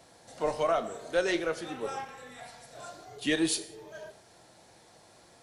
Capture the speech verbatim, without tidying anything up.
Προχωράμε. Δεν έχει γραφτεί τίποτα. Κύριε...